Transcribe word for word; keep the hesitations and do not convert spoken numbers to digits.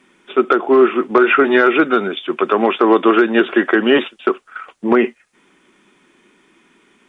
с такой уж большой неожиданностью, потому что вот уже несколько месяцев мы